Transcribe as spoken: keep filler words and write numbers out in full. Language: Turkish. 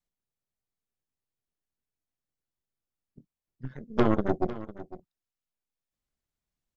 Doğru.